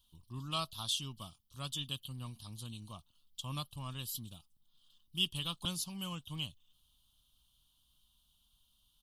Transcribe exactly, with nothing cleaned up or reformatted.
룰라 다 시우바 브라질 대통령 당선인과 전화통화를 했습니다. 미 백악관은 성명을 통해